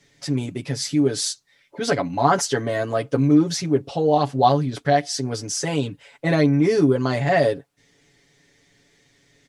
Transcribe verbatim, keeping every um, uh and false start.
to me because he was he was like a monster, man. Like the moves he would pull off while he was practicing was insane. And I knew in my head,